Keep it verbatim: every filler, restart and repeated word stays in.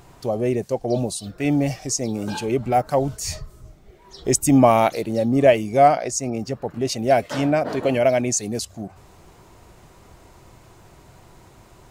twabeire toko bomusuntime esengenjo ye blackout estima erinyamira iga esengenje population ya kina toikonyoranga ni ine school